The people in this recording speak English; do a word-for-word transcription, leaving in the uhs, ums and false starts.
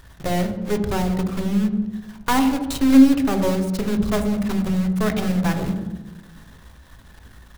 There, replied the queen, I have too many troubles to be pleasant company for anybody.